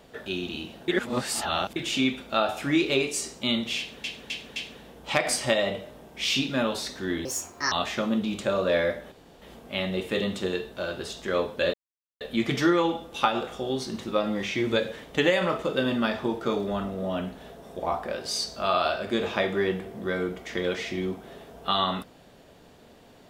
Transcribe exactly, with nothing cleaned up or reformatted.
eighty. Cheap, uh, three eighths inch hex head sheet metal screws. I'll show them in detail there, and they fit into uh, this drill bit. You could drill pilot holes into the bottom of your shoe, but today I'm going to put them in my Hoka one one Huacas, uh, a good hybrid road trail shoe. Um,